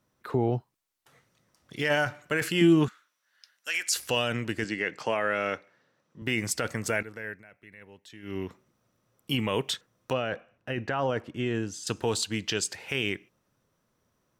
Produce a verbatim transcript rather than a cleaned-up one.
cool. Yeah, but if you like, it's fun because you get Clara being stuck inside of there, not being able to emote. But a Dalek is supposed to be just hate.